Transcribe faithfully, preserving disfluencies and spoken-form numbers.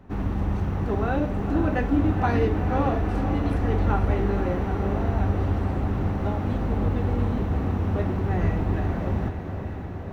แต่ว่าถ้าวันนั้นที่ไม่ไปก็ไม่มีใครพาไปเลยค่ะเพราะว่าน้องพี่เขาก็ไม่ได้เป็นแฟนแล้ว